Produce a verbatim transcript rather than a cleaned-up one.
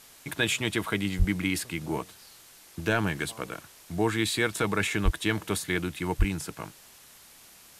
начнете входить в библейский год. Дамы и господа, Божье сердце обращено к тем, кто следует его принципам.